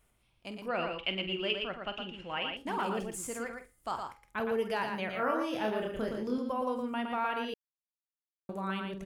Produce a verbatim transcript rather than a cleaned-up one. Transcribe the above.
and groped and then be late for a fucking flight? No, I would consider it fuck. I would have gotten there early. I would have put lube all over my body, aligned with